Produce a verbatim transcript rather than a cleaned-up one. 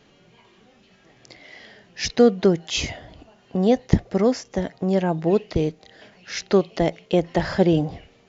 что дочь нет просто не работает что то эта хрень